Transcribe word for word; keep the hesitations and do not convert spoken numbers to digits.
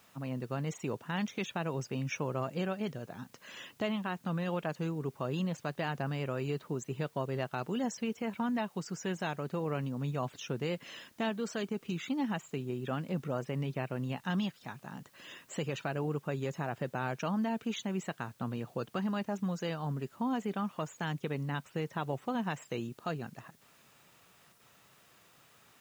نمایندگان سی و پنج کشور عضو این شورا ارائه دادند. در این قطعنامه قدرت‌های اروپایی نسبت به عدم ارائه توضیح قابل قبول از سوی تهران در خصوص ذرات اورانیوم یافت شده در دو سایت پیشین هسته‌ای ایران ابراز نگرانی عمیق کردند. سه کشور اروپایی طرف برجام در پیشنویس قطعنامه خود با حمایت از موضع آمریکا از ایران خواستند که به نقض توافق هسته‌ای پایان دهد.